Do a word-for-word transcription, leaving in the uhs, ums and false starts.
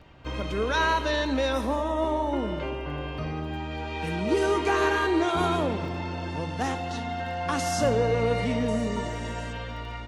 Driving me home, and you gotta know that I serve you.